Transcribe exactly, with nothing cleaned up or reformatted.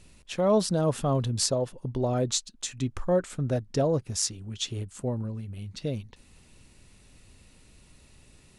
Charles now found himself obliged to depart from that delicacy which he had formerly maintained.